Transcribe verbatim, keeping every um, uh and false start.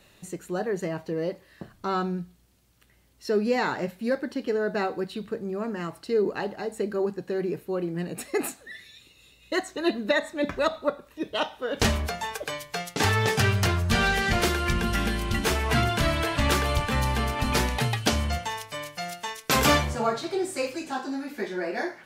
six letters after it. Um, so yeah, if you're particular about what you put in your mouth too, I'd, I'd say go with the thirty or forty minutes. It's, it's an investment well worth the effort. So our chicken is safely tucked in the refrigerator.